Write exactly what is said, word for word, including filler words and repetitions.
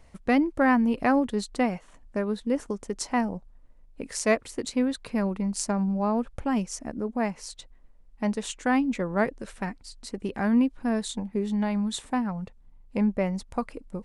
Of Ben Brann the elder's death there was little to tell, except that he was killed in some wild place at the west, and a stranger wrote the fact to the only person whose name was found in Ben's pocket-book.